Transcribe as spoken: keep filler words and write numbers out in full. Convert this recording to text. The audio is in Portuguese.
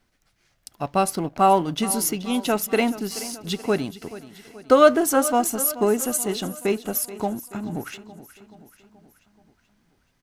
O apóstolo Paulo diz o seguinte aos crentes de Corinto: todas as vossas coisas sejam feitas com amor.